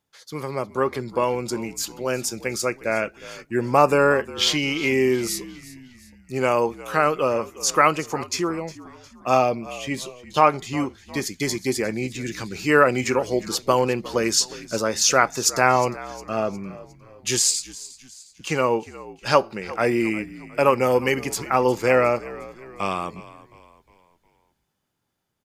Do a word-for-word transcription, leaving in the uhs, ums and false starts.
Some of them have broken bones and need splints and things like that. Your mother, she is, you know, crown, uh, scrounging for material. Um, she's talking to you, Dizzy, Dizzy, Dizzy, I need you to come here. I need you to hold this bone in place as I strap this down. Um, just, you know, help me. I, I don't know, maybe get some aloe vera. Um,